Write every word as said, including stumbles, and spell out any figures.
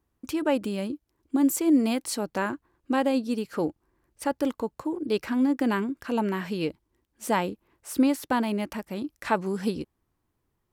बिदिन्थि बायदियै, मोनसे नेट शटआ बादायगिरिखौ शाटोलक'कखौ दैखांनो गोनां खालामना होयो, जाय स्मेश बानायनो थाखाय खाबु होयो।